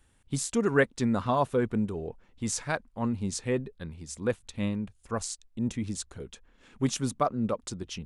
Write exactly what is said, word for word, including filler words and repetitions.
He stood erect in the half-open door, his hat on his head and his left hand thrust into his coat, which was buttoned up to the chin.